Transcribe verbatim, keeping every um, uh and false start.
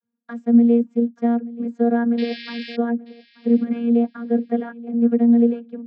അസമിലെ സിൽച്ചാർ, മിസോറാമിലെ ഐസ്വാൾ, ത്രിപുരയിലെ അഗർത്തല എന്നിവിടങ്ങളിലേക്കും